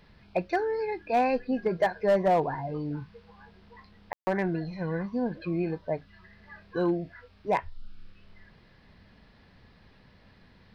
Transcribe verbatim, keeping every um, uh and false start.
I told her to keep the doctors away. I wanna meet her. I wanna see what Judy looks like. So, yeah.